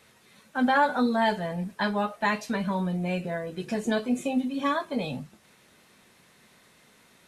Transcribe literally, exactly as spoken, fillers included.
About eleven, I walked back to my home in Mayberry because nothing seemed to be happening.